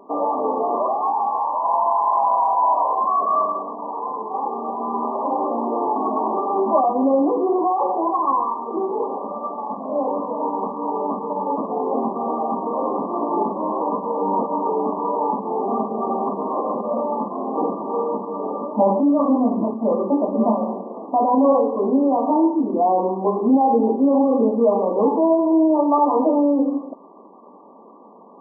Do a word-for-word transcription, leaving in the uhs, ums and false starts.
我希望他们我都不等待，大家都係屬於有關係嘅，我應該你因為你係有個老男生。